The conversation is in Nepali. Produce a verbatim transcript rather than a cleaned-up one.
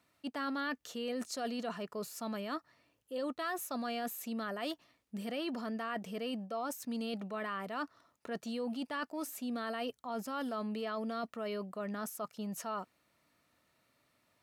अमेरिकामा खेल चलिरहेको समय एउटा समय सीमालाई धेरैभन्दा धेरै दस मिनेट बढाएर प्रतियोगिताको सीमालाई अझ लम्ब्याउन प्रयोग गर्न सकिन्छ।